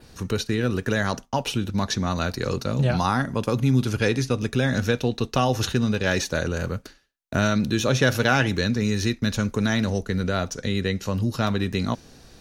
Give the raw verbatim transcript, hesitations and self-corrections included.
presteren. Leclerc had absoluut het maximale uit die auto. Ja. Maar wat we ook niet moeten vergeten is dat Leclerc en Vettel totaal verschillende rijstijlen hebben. Um, dus als jij Ferrari bent en je zit met zo'n konijnenhok inderdaad en je denkt van hoe gaan we dit ding af?